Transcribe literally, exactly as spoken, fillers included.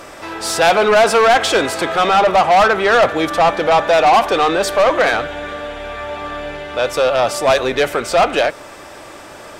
Seven resurrections to come out of the heart of Europe. We've talked about that often on this program. That's a, a slightly different subject.